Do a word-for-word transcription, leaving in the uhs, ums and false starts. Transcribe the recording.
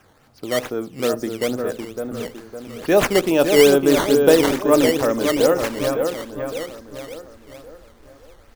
So that's a very big benefit. Just looking at the, the, the basic running parameters.